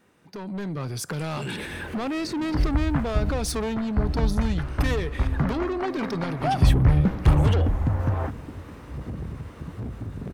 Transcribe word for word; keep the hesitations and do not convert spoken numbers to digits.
メンバーですから、マネジメントメンバーがそれに基づいてロールモデルとなるべきでしょうね。なるほど。